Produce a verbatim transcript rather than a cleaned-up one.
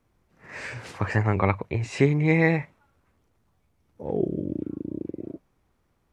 Pag siya nang galak ko insigne. Oh.